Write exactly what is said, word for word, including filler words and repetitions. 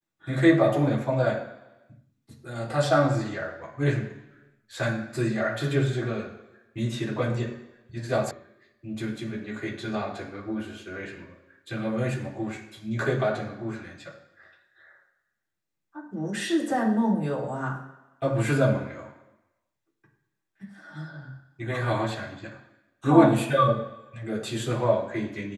你可以把重点放在，呃，他扇了自己一耳光，为什么扇自己一耳？这就是这个谜题的关键。你只要你就基本就可以知道整个故事是为什么，整个为什么故事，你可以把整个故事连起来。他不是在梦游啊。他不是在梦游。你可以好好想一想。如果你需要那个提示的话，我可以给你。